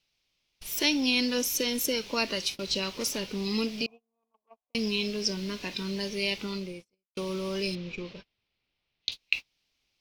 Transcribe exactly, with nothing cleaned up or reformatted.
Ssengendo Ssensi ekwata kifo kya kusatu mu muddiringano gwa ssengendo zonna Katonda ze yatonda ezeetooloola enjuba.